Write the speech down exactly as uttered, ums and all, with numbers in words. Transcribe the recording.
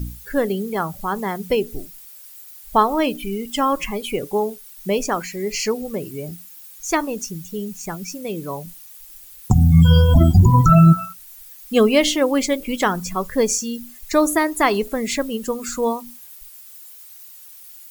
克林两华男被捕。环卫局招铲雪工，每小时十五美元。下面请听详细内容。纽约市卫生局长乔克西周三在一份声明中说，